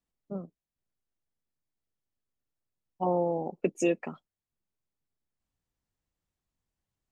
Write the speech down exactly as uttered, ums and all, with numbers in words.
うん。おお、普通か。